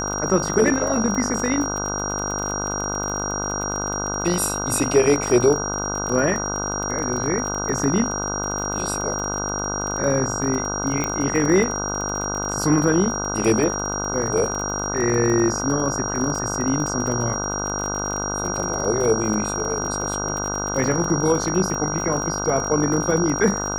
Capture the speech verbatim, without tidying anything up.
Attends, tu connais le nom de Peace et Céline? Peace, Isekere, Credo. Ouais, ouais, bien joué. Et Céline? Je sais pas. Euh, c'est Irebe. C'est son nom de famille? Irebe? Ouais. ouais. Et sinon, ses prénoms, c'est Céline Santamora. Santamora, oui, oui, oui, c'est vrai, mais ça se fait. Ouais, j'avoue que pour Céline, c'est compliqué en plus de apprendre les noms de famille.